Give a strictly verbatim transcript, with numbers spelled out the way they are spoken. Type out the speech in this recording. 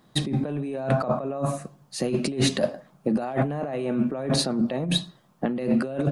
people we are couple of cyclists, a gardener I employed sometimes, and a girl